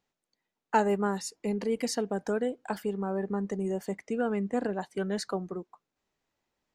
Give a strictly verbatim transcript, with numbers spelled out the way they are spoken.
Además, Enrique Salvatore afirma haber mantenido efectivamente relaciones con Brooke.